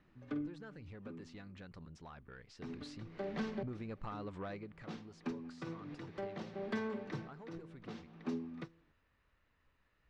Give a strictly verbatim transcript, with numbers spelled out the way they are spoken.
There's nothing here but this young gentleman's library, said Lucy, moving a pile of ragged, coverless books onto the table. I hope he'll forgive me.